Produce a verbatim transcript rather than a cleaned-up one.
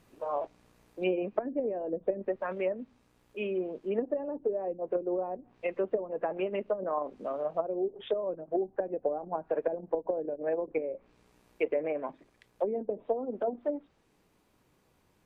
no, mi infancia y adolescente también, y, y no estoy en la ciudad, en otro lugar, entonces bueno, también eso no, no, nos da orgullo, nos gusta que podamos acercar un poco de lo nuevo que, que tenemos. Hoy empezó entonces